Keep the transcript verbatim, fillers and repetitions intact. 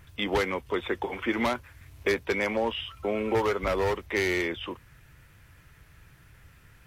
y bueno, pues se confirma, eh, tenemos un gobernador que su